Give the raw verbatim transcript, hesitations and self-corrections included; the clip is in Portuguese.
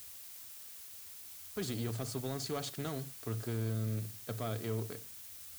Pois, e eu faço o balanço e eu acho que não, porque epá, eu,